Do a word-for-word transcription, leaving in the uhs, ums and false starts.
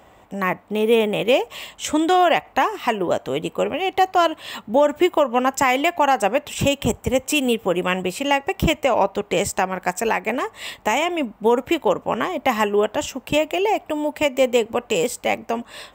না নেড়ে নেড়ে সুন্দর একটা হালুয়া তৈরি করবেন। এটা তো আর বরফি করব না, চাইলে করা যাবে, তো সেই ক্ষেত্রে চিনির পরিমাণ বেশি লাগবে, খেতে অত টেস্ট আমার কাছে লাগে না, তাই আমি বরফি করব না। এটা হালুয়াটা শুকিয়ে গেলে একটু মুখে দিয়ে দেখব টেস্ট একদম